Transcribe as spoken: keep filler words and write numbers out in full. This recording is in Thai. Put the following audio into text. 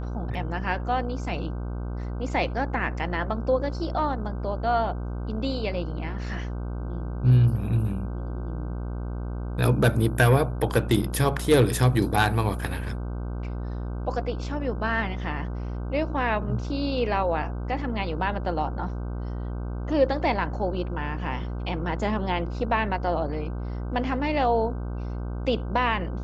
ของแอมนะคะ ก็นิสัย นิสัยก็ต่างกันนะ บางตัวก็ขี้อ้อน บางตัวก็อินดี้อะไรอย่างเงี้ยค่ะ อืม อืมอืมอืมอืม แล้วแบบนี้แปลว่าปกติชอบเที่ยวหรือชอบอยู่บ้านมากกว่ากันนะครับปกติชอบอยู่บ้านนะคะด้วยความที่เราอ่ะก็ทำงานอยู่บ้านมาตลอดเนาะคือตั้งแต่หลังโควิดมาค่ะแอมมาจะทำงานที่บ้านมาตลอดเลยมันทำให้เราติดบ้าน